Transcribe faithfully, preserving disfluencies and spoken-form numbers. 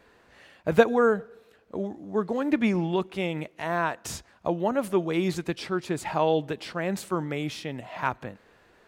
that we're, we're going to be looking at uh, one of the ways that the church has held that transformation happens.